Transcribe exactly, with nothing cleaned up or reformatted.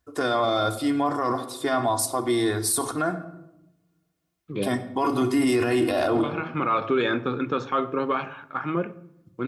في مرة رحت فيها مع أصحابي السخنة. جامد. كانت برضو دي رايقة بحر أوي. احمر على طول، يعني انت انت واصحابك تروح بحر احمر